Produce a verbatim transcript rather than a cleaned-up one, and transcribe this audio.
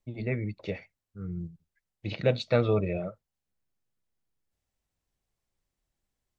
ile bir bitki. Hmm. Bitkiler cidden zor ya.